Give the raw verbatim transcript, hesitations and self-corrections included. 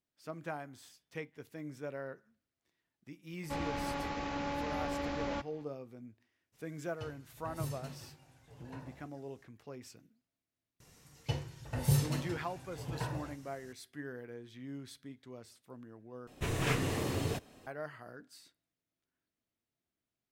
sometimes take the things that are the easiest for us to get a hold of and things that are in front of us, and we become a little complacent. So would you help us this morning by your Spirit as you speak to us from your word? Guide our hearts.